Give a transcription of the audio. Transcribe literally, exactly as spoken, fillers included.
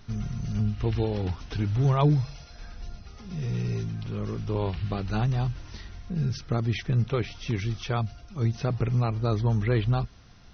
powołał Trybunał do, do badania sprawy świętości życia ojca Bernarda z Wąbrzeźna.